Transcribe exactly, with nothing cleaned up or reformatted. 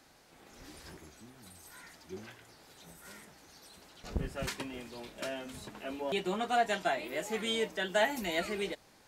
ये दोनों तरह चलता है, वैसे भी चलता है नहीं ऐसे भी